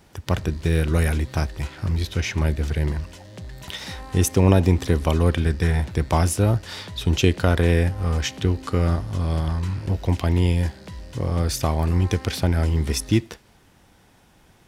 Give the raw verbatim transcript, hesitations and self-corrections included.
de parte de loialitate. Am zis-o și mai devreme. Este una dintre valorile de, de bază. Sunt cei care uh, știu că uh, o companie uh, sau anumite persoane au investit